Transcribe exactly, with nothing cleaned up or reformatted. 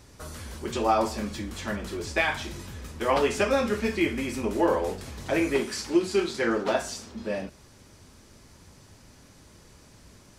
which allows him to turn into a statue. There are only seven hundred fifty of these in the world. I think the exclusives, there are less than